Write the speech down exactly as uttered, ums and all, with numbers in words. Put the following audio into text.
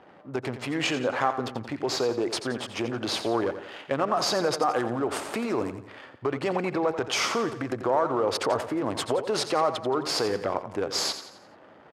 the confusion that happens when people say they experience gender dysphoria. And I'm not saying that's not a real feeling, but again, we need to let the truth be the guardrails to our feelings. What does God's word say about this?